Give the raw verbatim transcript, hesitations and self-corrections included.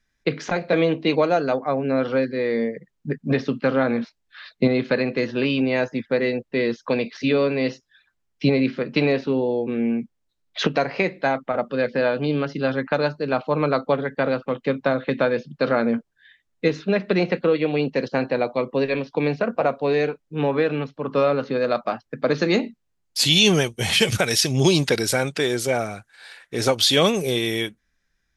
exactamente igual a, la- a una red de, de, de subterráneos. Tiene diferentes líneas, diferentes conexiones, tiene, dife- tiene su, mm, su tarjeta para poder hacer las mismas y las recargas de la forma en la cual recargas cualquier tarjeta de subterráneo. Es una experiencia, creo yo, muy interesante a la cual podríamos comenzar para poder movernos por toda la ciudad de La Paz. ¿Te parece bien? Sí, me, me parece muy interesante esa, esa opción. Eh,